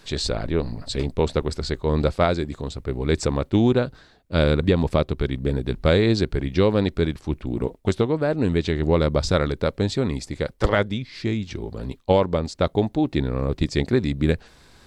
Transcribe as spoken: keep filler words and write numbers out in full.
necessario. Si è imposta questa seconda fase di consapevolezza matura, eh, l'abbiamo fatto per il bene del paese, per i giovani, per il futuro. Questo governo, invece che vuole abbassare l'età pensionistica, tradisce i giovani. Orban sta con Putin, è una notizia incredibile,